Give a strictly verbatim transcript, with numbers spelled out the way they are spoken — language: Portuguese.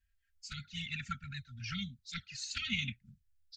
Só que ele foi pra dentro do jogo, só que só ele pulou.